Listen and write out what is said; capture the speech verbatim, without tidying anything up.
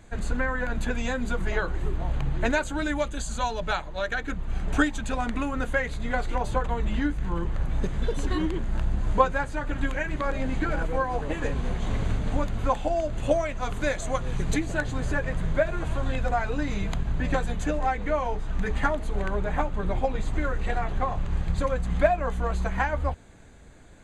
And Samaria and to the ends of the earth. And that's really what this is all about. Like, I could preach until I'm blue in the face and you guys could all start going to youth group. But that's not going to do anybody any good if we're all hidden. What the whole point of this, what Jesus actually said, it's better for me that I leave, because until I go, the counselor or the helper, the Holy Spirit, cannot come. So it's better for us to have the